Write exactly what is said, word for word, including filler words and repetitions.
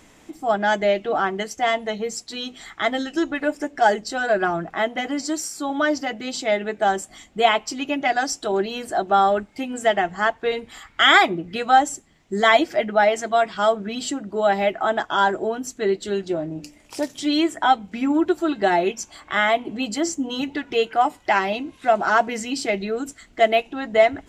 fauna there to understand the history and a little bit of the culture around, and there is just so much that they share with us. They actually can tell us stories about things that have happened and give us life advice about how we should go ahead on our own spiritual journey. So trees are beautiful guides, and we just need to take off time from our busy schedules, connect with them